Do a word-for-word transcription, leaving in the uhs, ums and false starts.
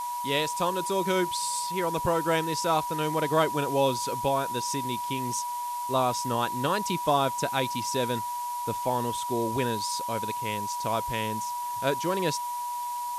Yes, time to talk hoops here on the program this afternoon. What a great win it was by the Sydney Kings last night. ninety-five to eighty-seven, the final score, winners over the Cairns Taipans. Uh, joining us